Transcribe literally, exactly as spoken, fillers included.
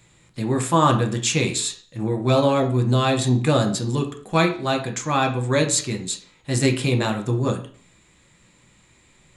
They were fond of the chase and were well armed with knives and guns and looked quite like a tribe of redskins as they came out of the wood.